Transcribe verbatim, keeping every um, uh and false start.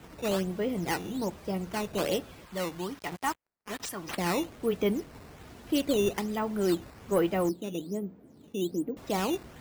kèm với hình ảnh một chàng trai trẻ, đầu búi chẵn tóc, rất xông xáo, vui tính. Khi thì anh lau người, gội đầu cho bệnh nhân, khi thì đút cháo,